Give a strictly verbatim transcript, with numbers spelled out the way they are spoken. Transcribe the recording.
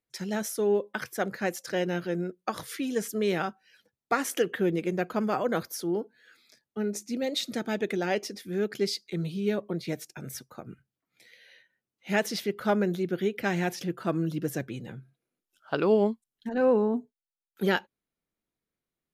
Thalasso, Achtsamkeitstrainerin, auch vieles mehr. Bastelkönigin, da kommen wir auch noch zu. Und die Menschen dabei begleitet, wirklich im Hier und Jetzt anzukommen. Herzlich willkommen, liebe Rika, herzlich willkommen, liebe Sabine. Hallo. Hallo. Ja,